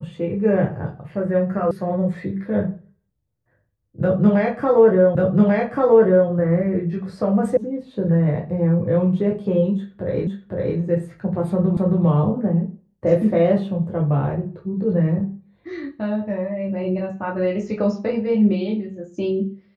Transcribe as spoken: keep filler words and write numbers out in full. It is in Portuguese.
Chega a fazer um calor, o sol não fica. Não, não é calorão, não, não é calorão, né? Eu digo só uma existe, né? É, um- é um dia quente para eles, para eles, eles ficam passando, passando mal, né? Até fecham o trabalho, e tudo, né? Aham, é é engraçado, né? Eles ficam super vermelhos, assim.